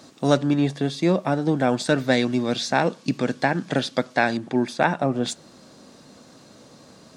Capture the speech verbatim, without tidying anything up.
L'Administració ha de donar un servei universal i, per tant, respectar i impulsar els estàndards.